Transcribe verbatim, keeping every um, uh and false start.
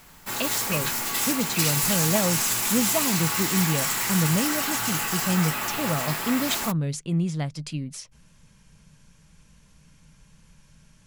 Exploits, hitherto unparalleled, resounded through India, and the name of Lafitte became the terror of English commerce in these latitudes.